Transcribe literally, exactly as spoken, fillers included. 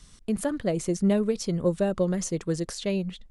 In some places, no written or verbal message was exchanged.